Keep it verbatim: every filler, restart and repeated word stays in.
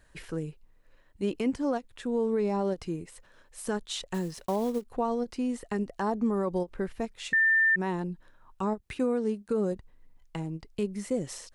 Briefly, the intellectual realities, such as all the qualities and admirable perfection of man, are purely good and exist.